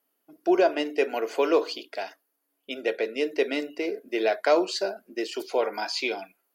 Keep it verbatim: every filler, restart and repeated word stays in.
puramente morfológica, independientemente de la causa de su formación.